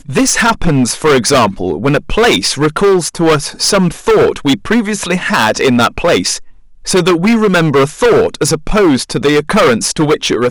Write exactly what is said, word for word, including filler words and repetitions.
This happens, for example, when a place recalls to us some thought we previously had in that place, so that we remember a thought as opposed to the occurrence to which it refers.